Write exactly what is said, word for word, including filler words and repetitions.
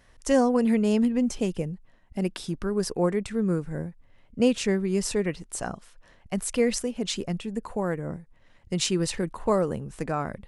Still, when her name had been taken, and a keeper was ordered to remove her, nature reasserted itself, and scarcely had she entered the corridor than she was heard quarrelling with the guard.